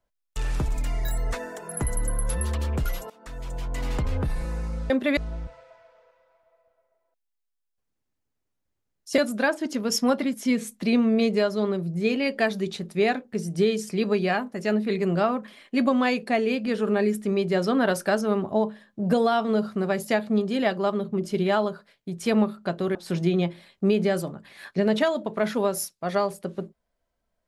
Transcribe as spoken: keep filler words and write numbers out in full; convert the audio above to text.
Всем привет! Всем здравствуйте! Вы смотрите стрим «Медиазоны в деле» каждый четверг. Здесь либо я, Татьяна Фельгенгауэр, либо мои коллеги, журналисты «Медиазоны», рассказываем о главных новостях недели, о главных материалах и темах, которые обсуждения «Медиазона». Для начала попрошу вас, пожалуйста, под...